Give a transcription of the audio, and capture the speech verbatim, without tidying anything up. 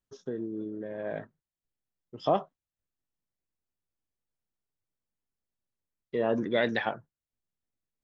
في ال- الخاء. قاعد قاعد لي حال.